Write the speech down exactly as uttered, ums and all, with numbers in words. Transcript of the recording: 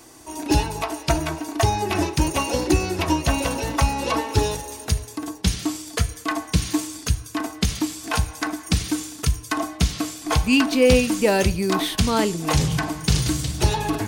D J Dariusz Malmir.